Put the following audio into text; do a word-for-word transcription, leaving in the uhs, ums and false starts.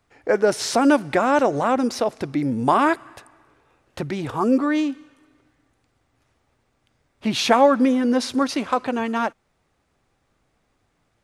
The Son of God allowed himself to be mocked, to be hungry. He showered me in this mercy. How can I not